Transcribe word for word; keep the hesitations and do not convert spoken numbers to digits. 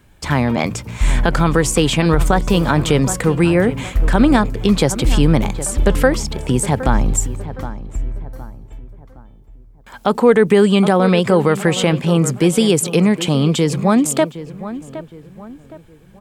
Retirement. A conversation reflecting on Jim's career coming up in just a few minutes. But first, these headlines. A quarter billion dollar makeover for Champaign's busiest interchange is one step.